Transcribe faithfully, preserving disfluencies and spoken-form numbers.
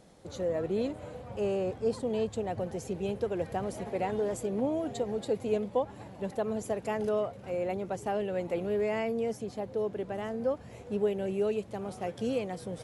ocho de abril eh, es un hecho, un acontecimiento que lo estamos esperando de hace mucho, mucho tiempo. Lo estamos acercando eh, el año pasado, el noventa y nueve años, y ya todo preparando. Y bueno, y hoy estamos aquí en Asunción.